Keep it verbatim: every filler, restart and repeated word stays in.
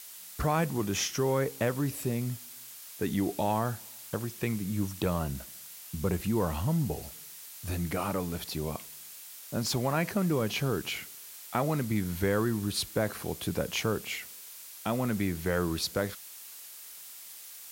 Pride will destroy everything that you are, everything that you've done. But if you are humble, then God will lift you up. And so when I come to a church, I want to be very respectful to that church. I want to be very respectful.